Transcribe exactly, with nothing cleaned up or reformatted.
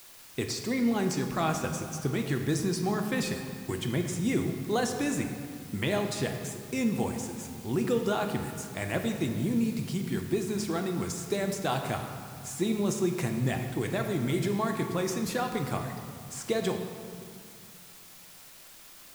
It streamlines your processes to make your business more efficient, which makes you less busy. Mail checks, invoices, legal documents, and everything you need to keep your business running with Stamps dot com. Seamlessly connect with every major marketplace and shopping cart. Schedule,